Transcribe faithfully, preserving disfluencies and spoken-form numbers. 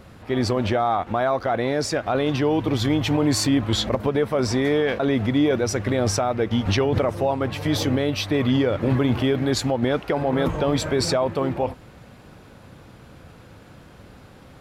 Eles onde há maior carência, além de outros vinte municípios, para poder fazer a alegria dessa criançada aqui. De outra forma, dificilmente teria um brinquedo nesse momento, que é um momento tão especial, tão importante.